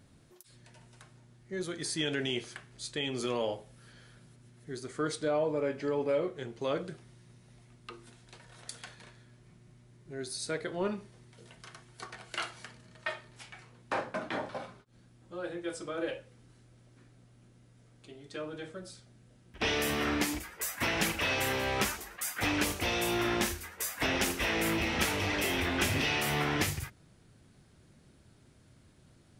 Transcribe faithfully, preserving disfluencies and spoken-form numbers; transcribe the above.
Here's what you see underneath, stains and all. Here's the first dowel that I drilled out and plugged. There's the second one. Well, I think that's about it. Can you tell the difference?